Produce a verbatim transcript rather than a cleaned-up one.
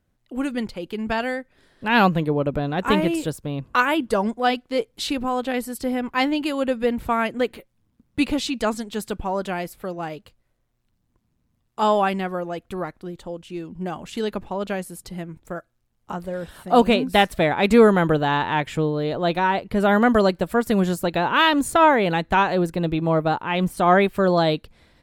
would have been taken better. I don't think it would have been. I think I, it's just me. I don't like that she apologizes to him. I think it would have been fine, like, because she doesn't just apologize for, like, oh, I never, like, directly told you. No, she, like, apologizes to him for other things. Okay, that's fair. I do remember that, actually. Like, I, because I remember, like, the first thing was just, like, a, I'm sorry, and I thought it was going to be more of a, I'm sorry for, like,